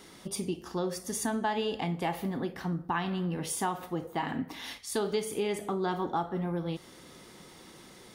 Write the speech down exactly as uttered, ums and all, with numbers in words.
to be close to somebody and definitely combining yourself with them. So this is a level up in a relationship.